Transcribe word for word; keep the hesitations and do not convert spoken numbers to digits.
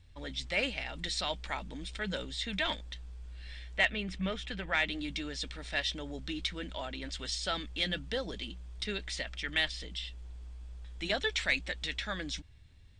knowledge they have to solve problems for those who don't. That means most of the writing you do as a professional will be to an audience with some inability to accept your message. The other trait that determines